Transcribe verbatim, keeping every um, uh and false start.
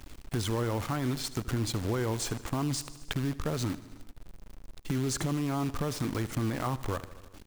His Royal Highness the Prince of Wales had promised to be present. He was coming on presently from the opera,